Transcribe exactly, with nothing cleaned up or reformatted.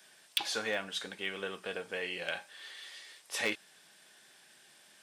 So yeah, I'm just going to give you a little bit of a uh, taste.